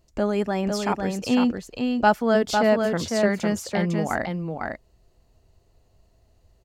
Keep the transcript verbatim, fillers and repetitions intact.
Billy Lane's Billy Choppers, Lane's Incorporated. Choppers Incorporated, Buffalo Chip Buffalo from Sturgis, Sturgis and more. and more.